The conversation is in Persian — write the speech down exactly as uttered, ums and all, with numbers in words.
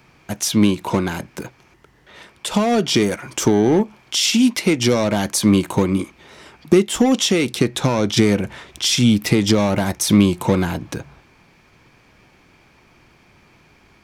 می کند. تاجر، تو چی تجارت می کنی؟ به تو چه که تاجر چی تجارت می کند؟